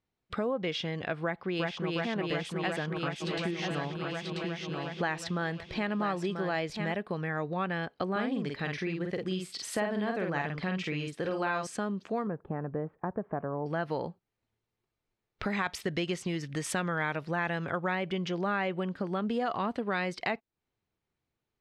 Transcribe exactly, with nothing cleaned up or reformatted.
Prohibition of recreational cannabis as unconstitutional. Last month, Panama legalized medical marijuana, aligning the country with at least seven other Latin countries that allow some form of cannabis at the federal level. Perhaps the biggest news of the summer out of LATAM arrived in July when Colombia authorized